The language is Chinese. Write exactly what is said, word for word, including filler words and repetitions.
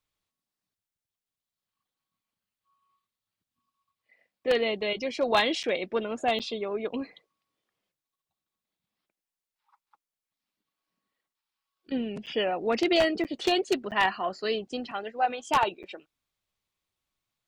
对对对，就是玩水不能算是游泳。嗯，是我这边就是天气不太好，所以经常就是外面下雨什么。